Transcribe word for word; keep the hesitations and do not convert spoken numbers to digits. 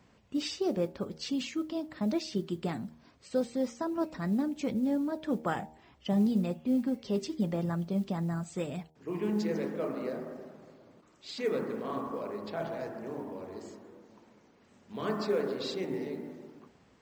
Dishebe to chi shuken kanda shigigang, so su samlo tan namcho no matubar, rangi ne tungu kechi be lamdun kananse. Rujun chebe kablia, sheba de ma bore, chata at no bores. Mancho ji shine,